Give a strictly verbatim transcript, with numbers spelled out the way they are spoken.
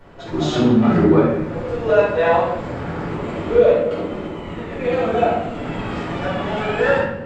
We're soon underway. Left down. Good.